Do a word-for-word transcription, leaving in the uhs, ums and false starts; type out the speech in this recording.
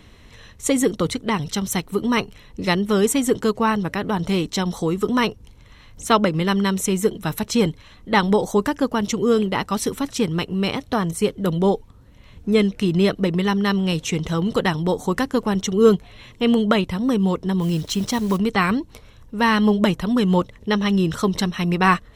Xây dựng tổ chức đảng trong sạch vững mạnh gắn với xây dựng cơ quan và các đoàn thể trong khối vững mạnh. Sau bảy mươi lăm năm xây dựng và phát triển, Đảng bộ khối các cơ quan trung ương đã có sự phát triển mạnh mẽ, toàn diện, đồng bộ. Nhân kỷ niệm bảy mươi lăm năm ngày truyền thống của Đảng bộ khối các cơ quan trung ương, ngày bảy tháng mười một năm một nghìn chín trăm bốn mươi tám và mùng bảy tháng mười một năm hai nghìn không trăm hai mươi ba,